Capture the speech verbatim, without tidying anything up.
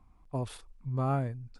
of mind.